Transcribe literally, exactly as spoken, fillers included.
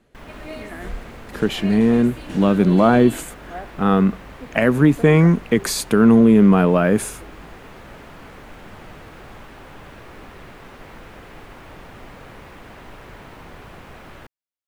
Christian Ann, love and life. Um, everything externally in my life